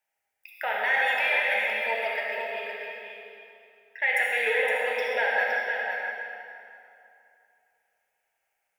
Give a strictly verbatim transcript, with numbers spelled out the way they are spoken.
ก่อนหน้านี้ก็ยังเป็นคนโกปกติใครจะไปรู้หรอกว่าคิดแบบนั้น